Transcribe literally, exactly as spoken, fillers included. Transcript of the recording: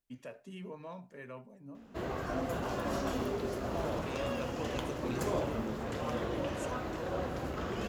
Evitativo, ¿no? Pero bueno.